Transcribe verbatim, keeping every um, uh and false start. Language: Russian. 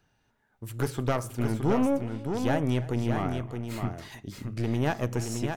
В Государственную, в Государственную Думу, Думу я не понимаю. Я не понимаю. Для меня это для меня